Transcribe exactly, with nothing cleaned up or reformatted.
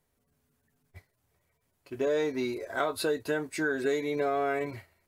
Today the outside temperature is eighty-nine.